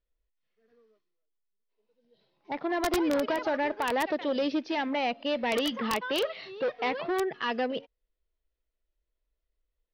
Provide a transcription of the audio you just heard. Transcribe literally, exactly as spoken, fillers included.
এখন আমাদের নৌকা চড়ার পালা, তো চলে এসেছি আমরা একেবারেই ঘাটে। তো এখন আগামী